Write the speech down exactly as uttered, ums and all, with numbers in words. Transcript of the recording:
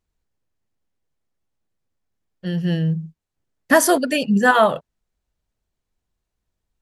嗯哼，他说不定你知道，